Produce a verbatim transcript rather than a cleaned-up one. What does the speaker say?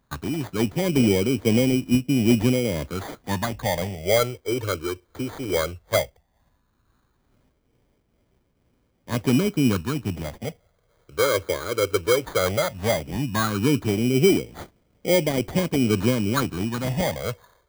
They can be ordered from any Eaton Regional Office or by calling one eight hundred T C one HELP. After making a brake adjustment, verify that the brakes are not dragging by rotating the wheels, or by tapping the drum lightly with a hammer